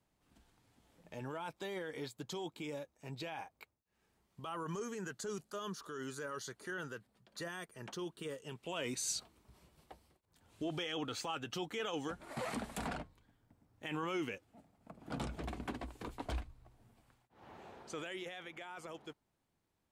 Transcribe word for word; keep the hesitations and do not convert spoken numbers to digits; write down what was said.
And right there is the toolkit and jack. By removing the two thumb screws that are securing the jack and toolkit in place, we'll be able to slide the toolkit over and remove it. So there you have it, guys. I hope the